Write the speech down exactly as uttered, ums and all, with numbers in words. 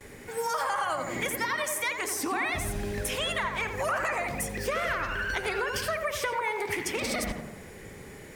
Whoa! Is that a Stegosaurus? Tina, it worked! Yeah, and it looks like we're somewhere in the Cretaceous